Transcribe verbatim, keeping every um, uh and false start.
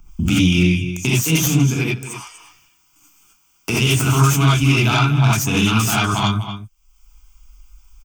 be it's interesting. It, it's the first one I feel they've gotten, like I said, you know, Cyberpunk.